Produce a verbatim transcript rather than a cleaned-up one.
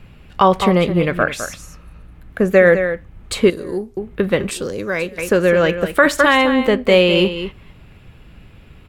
alternate, alternate universe. Because there, there are two eventually, right? right? So they're so like they're the like first, first time, time that they